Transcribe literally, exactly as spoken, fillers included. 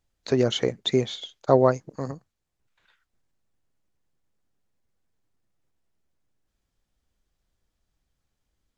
Esto ya sé, sí, es, está guay. Ujú.